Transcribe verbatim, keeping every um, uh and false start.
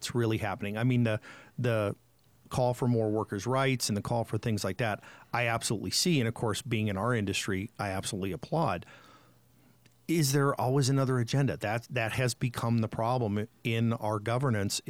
what's really happening. I mean, the the call for more workers' rights and the call for things like that, I absolutely see. And of course, being in our industry, I absolutely applaud. Is there always another agenda? That that has become the problem in our governance,